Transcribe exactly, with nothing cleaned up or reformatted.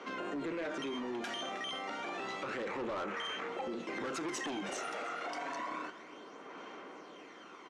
I'm gonna have to do a move. Okay, hold on. Let's look at speeds.